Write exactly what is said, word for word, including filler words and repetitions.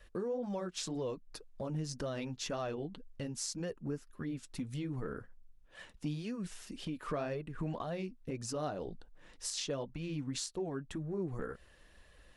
Earl March looked on his dying child, and smit with grief to view her. The youth, he cried, whom I exiled, shall be restored to woo her.